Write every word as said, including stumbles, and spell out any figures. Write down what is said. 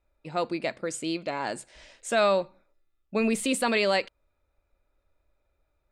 hope we get perceived as. So when we see somebody like